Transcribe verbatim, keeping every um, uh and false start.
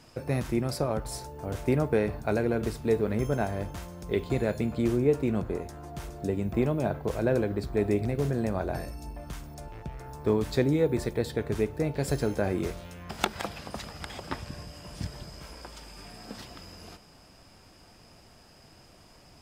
करते हैं तीनों शॉट्स और तीनों पे अलग अलग डिस्प्ले तो नहीं बना है, एक ही रैपिंग की हुई है तीनों पे, लेकिन तीनों में आपको अलग अलग डिस्प्ले देखने को मिलने वाला है। तो चलिए अब इसे टेस्ट करके देखते हैं कैसा चलता है ये।